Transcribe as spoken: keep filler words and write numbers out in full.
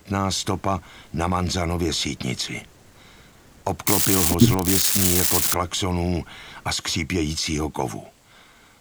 Pitná stopa na Manzanově sítnici. Obklopil ho zlověstný jepot klaxonů a skřípějícího kovu.